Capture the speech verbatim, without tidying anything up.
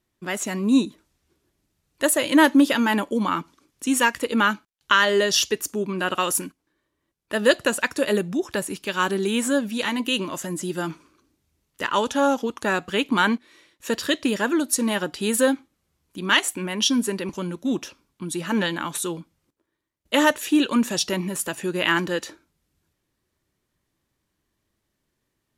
Weiß ja nie. Das erinnert mich an meine Oma. Sie sagte immer, alle Spitzbuben da draußen. Da wirkt das aktuelle Buch, das ich gerade lese, wie eine Gegenoffensive. Der Autor Rutger Bregmann vertritt die revolutionäre These, die meisten Menschen sind im Grunde gut und sie handeln auch so. Er hat viel Unverständnis dafür geerntet.